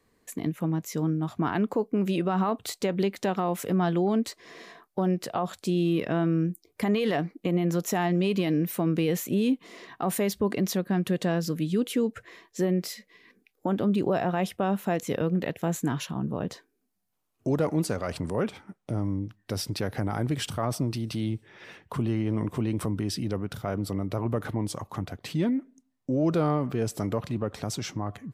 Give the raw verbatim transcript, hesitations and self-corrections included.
Informationen nochmal angucken, wie überhaupt der Blick darauf immer lohnt und auch die ähm, Kanäle in den sozialen Medien vom B S I auf Facebook, Instagram, Twitter sowie YouTube sind rund um die Uhr erreichbar, falls ihr irgendetwas nachschauen wollt. Oder uns erreichen wollt. Das sind ja keine Einwegstraßen, die die Kolleginnen und Kollegen vom B S I da betreiben, sondern darüber kann man uns auch kontaktieren. Oder wer es dann doch lieber klassisch mag,